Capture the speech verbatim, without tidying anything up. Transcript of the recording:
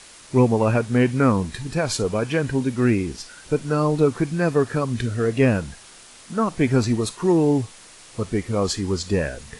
Romola had made known to Tessa by gentle degrees that Naldo could never come to her again, not because he was cruel, but because he was dead.